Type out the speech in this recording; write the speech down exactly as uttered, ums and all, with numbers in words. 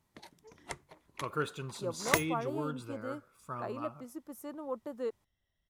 Well, Kristen, some sage words there from uh,